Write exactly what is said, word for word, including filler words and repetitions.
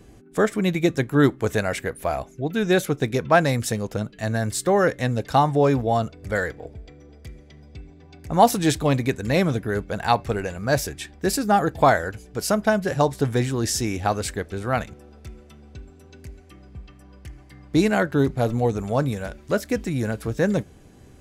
First, we need to get the group within our script file. We'll do this with the get by name singleton and then store it in the convoy one variable. I'm also just going to get the name of the group and output it in a message. This is not required, but sometimes it helps to visually see how the script is running. Being our group has more than one unit, let's get the units within the